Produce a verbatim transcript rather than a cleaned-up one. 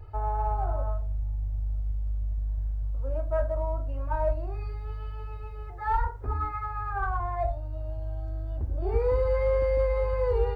Вы, подруги мои,